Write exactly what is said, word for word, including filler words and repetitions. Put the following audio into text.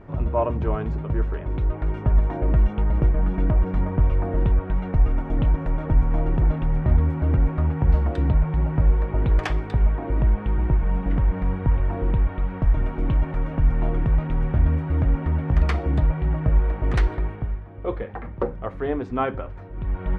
and bottom joins of your frame. Okay, our frame is now built.